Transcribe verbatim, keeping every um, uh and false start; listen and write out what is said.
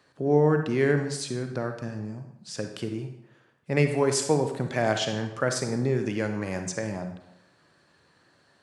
"Poor dear Monsieur d'Artagnan," said Kitty, in a voice full of compassion, and pressing anew the young man's hand.